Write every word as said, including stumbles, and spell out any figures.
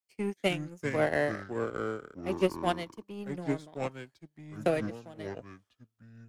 two Two things things were were I just wanted to be I just normal. wanted to be So I just wanted normal.